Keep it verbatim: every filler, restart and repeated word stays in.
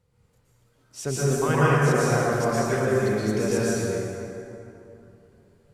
Since the minor sacrificed everything to his destiny,